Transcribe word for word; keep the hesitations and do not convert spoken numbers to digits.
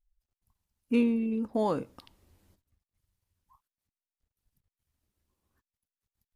えー、はい。